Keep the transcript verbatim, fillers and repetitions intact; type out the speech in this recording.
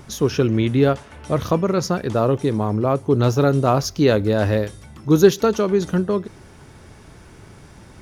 Social media और ख़बर रसां इदारों के मामलात को नज़रअंदाज किया गया है। गुज़िश्ता चौबीस घंटों के